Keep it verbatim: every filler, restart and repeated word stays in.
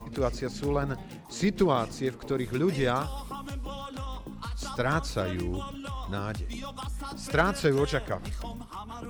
Situácie sú len situácie, v ktorých ľudia strácajú nádej. Strácajú očakávanie.